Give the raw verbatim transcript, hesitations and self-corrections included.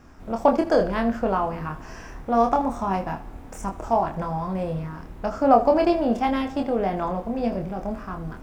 แล้วคนที่ตื่นง่ายมันคือเราไงคะเราก็ต้องมาคอยแบบซัพพอร์ตน้องอะไรอย่างเงี้ยแล้วคือเราก็ไม่ได้มีแค่หน้าที่ดูแลน้องเราก็มีอย่างอื่นที่เราต้องทำอ่ะ